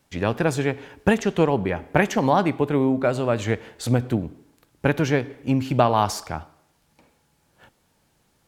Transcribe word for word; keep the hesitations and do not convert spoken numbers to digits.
Ale teraz, že prečo to robia? Prečo mladí potrebujú ukazovať, že sme tu? Pretože im chýba láska.